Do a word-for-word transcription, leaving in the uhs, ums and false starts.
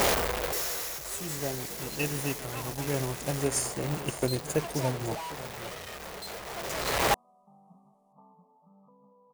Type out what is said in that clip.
Suzanne est élevée par le gouvernement alsacien et connaît très tôt la mort.